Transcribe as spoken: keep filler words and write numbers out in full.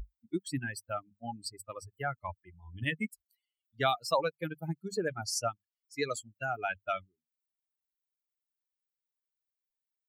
Yksi näistä on siis tällaiset jääkaappimagneetit. Ja sä olet käynyt vähän kyselemässä siellä sun täällä, että